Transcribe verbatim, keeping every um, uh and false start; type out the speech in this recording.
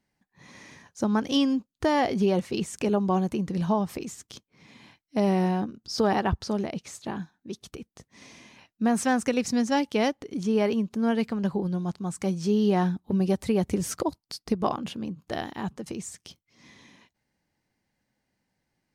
Så om man inte ger fisk eller om barnet inte vill ha fisk eh, så är Rapsol extra viktigt. Men Svenska livsmedelsverket ger inte några rekommendationer om att man ska ge omega tre tillskott till barn som inte äter fisk.